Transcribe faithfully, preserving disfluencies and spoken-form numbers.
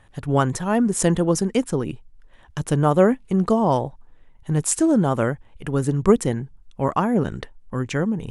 At one time, the center was in Italy, at another in Gaul, and at still another, it was in Britain or Ireland or Germany.